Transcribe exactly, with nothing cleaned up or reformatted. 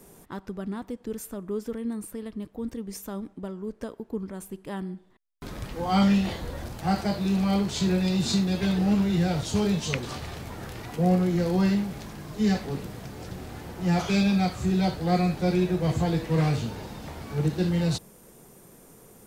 A tubanate tur saudoso renan selak na kontribuição baluta ukun rasikan. O ami hakat limaluk sila na isin nebe mono iha sorin sorin. Mono iha oin iha kodo. Iha pene nak fila kelaran tarido ba fale coragem. O determinação.